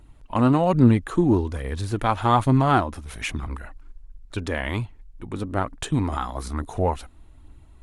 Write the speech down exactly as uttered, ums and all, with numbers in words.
On an ordinary cool day it is about half a mile to the fishmonger. Today it was about two miles and a quarter.